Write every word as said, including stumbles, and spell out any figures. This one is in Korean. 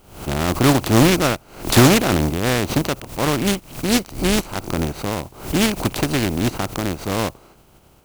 아, 그리고 정의가, 정의라는 게 진짜 똑바로 이, 이, 이 사건에서, 이 구체적인 이 사건에서